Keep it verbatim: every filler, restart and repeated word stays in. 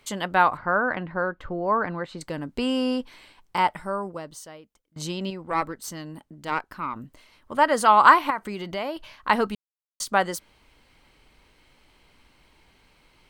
about her and her tour and where she's going to be at her website, jeannie robertson dot com. Well, that is all I have for you today. I hope you were blessed by this